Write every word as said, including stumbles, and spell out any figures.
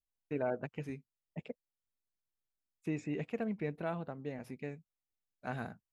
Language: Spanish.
Sí, la verdad es que sí. Es que, sí, sí, es que era mi primer trabajo también, así que, ajá.